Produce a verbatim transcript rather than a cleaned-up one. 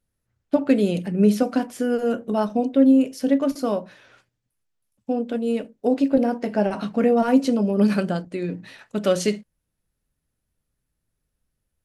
特にあの味噌カツは本当にそれこそ本当に大きくなってから、あ、これは愛知のものなんだっていうことを知っ